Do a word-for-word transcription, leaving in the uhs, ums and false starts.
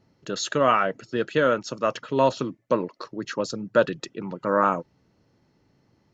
Describe the appearance of that colossal bulk which was embedded in the ground.